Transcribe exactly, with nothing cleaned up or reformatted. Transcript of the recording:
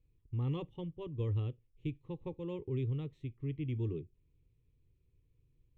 মানৱ সম্পদ গঢ়াত শিক্ষকসকলৰ অৰিহণাক স্বীকৃতি দিবলৈ